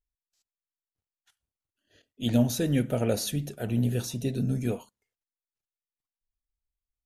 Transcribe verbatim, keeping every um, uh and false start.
Il enseigne par la suite à l'université de New York.